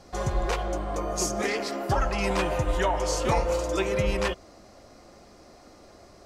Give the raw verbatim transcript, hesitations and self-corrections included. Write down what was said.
Bitch, front of these niggas, y'all, y'all, look at these niggas.